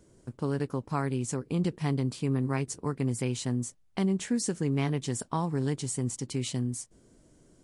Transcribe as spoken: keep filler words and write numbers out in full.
political parties or independent human rights organizations, and intrusively manages all religious institutions.